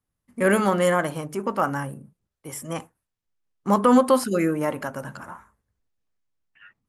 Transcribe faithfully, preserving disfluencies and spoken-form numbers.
夜も寝られへんっていうことはないですね。もともとそういうやり方だから。